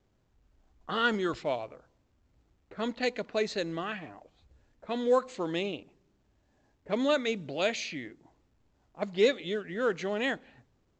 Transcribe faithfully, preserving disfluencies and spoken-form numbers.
I'm your Father. Come take a place in my house. Come work for me. Come let me bless you. I've given you're you're a joint heir.